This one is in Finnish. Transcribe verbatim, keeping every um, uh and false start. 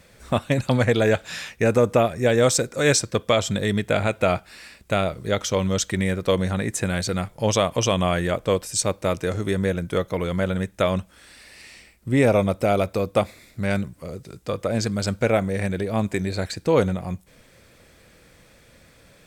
aina meillä. Ja, ja, tota, ja jos et, jos et ole päässyt, niin ei mitään hätää. Tämä jakso on myöskin niin, että toimii ihan itsenäisenä osa, osanaan ja toivottavasti saat täältä jo hyviä mielentyökaluja. Meillä nimittäin on vieraana täällä tuota, meidän tuota, ensimmäisen perämiehen eli Antin lisäksi toinen Antti.